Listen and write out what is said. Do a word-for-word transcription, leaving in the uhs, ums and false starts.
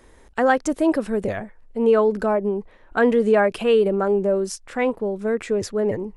I like to think of her there, in the old garden, under the arcade among those tranquil, virtuous women,